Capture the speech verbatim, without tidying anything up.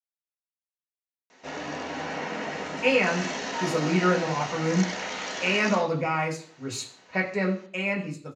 And he's a leader in the locker room, and all the guys respect him, and he's the